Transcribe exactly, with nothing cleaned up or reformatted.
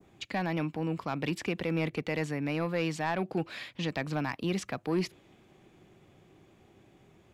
Na ňom ponúkla britskej premiérke Therese Mayovej záruku, že tzv. Írska poistka